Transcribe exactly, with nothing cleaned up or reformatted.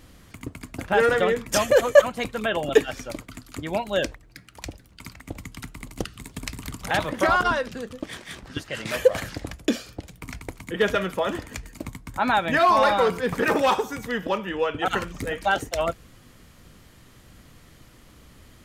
Pesta, you know don't, I mean? don't, don't, don't take the middle one, Pesta. You won't live. I have a problem. God. Just kidding, no problem. You guys having fun? I'm having Yo, fun. Yo, like, it's been a while since we've one v one. You're trying to say.